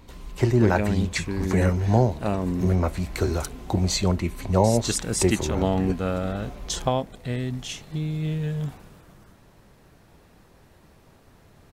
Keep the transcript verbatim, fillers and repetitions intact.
Quelle est l'avis du gouvernement, même avec la commission des finances? Just a stitch along the top edge here.